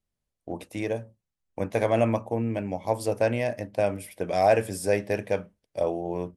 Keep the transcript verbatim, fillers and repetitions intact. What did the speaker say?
وكتيرة. وانت كمان لما تكون من محافظة تانية انت مش بتبقى عارف ازاي تركب او